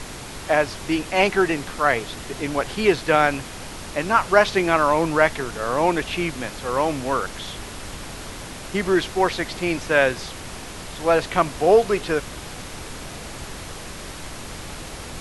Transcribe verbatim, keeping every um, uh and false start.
as being anchored in Christ, in what he has done, and not resting on our own record, our own achievements, our own works. Hebrews four sixteen says, so let us come boldly to the